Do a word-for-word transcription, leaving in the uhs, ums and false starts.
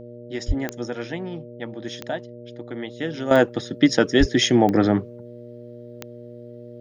Если нет возражений, я буду считать, что Комитет желает поступить соответствующим образом.